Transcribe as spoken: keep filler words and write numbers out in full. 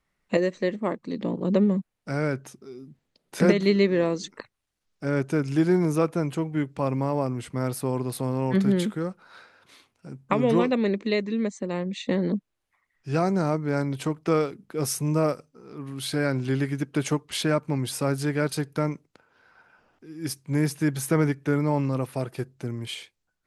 Hedefleri farklıydı onunla değil mi? Evet. e, Ted Belli birazcık. evet, evet, Lily'nin zaten çok büyük parmağı varmış meğerse orada sonradan Hı ortaya hı. çıkıyor. E, Ama onlar Ro- da manipüle edilmeselermiş yani. Yani abi yani çok da aslında e, şey yani Lily gidip de çok bir şey yapmamış. Sadece gerçekten is- ne isteyip istemediklerini onlara fark ettirmiş.